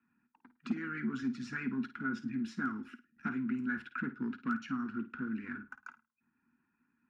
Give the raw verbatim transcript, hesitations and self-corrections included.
Deary was a disabled person himself, having been left crippled by childhood polio.